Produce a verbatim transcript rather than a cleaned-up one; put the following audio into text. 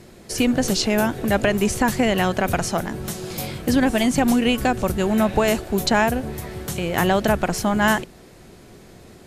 Siempre se lleva un aprendizaje de la otra persona. Es una experiencia muy rica porque uno puede escuchar eh, a la otra persona.